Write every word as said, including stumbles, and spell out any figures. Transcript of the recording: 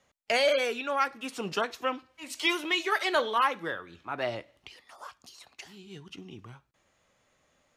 Hey, you know where I can get some drugs from? Excuse me, you're in a library. My bad. Do you know I can get some drugs? Yeah, yeah, what you need, bro?